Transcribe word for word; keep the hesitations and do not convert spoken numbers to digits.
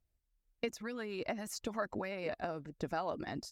it's really a historic way of development